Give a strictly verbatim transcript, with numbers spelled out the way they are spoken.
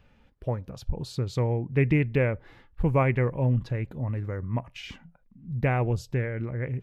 point, I suppose. So, so they did uh, provide their own take on it very much. That was their like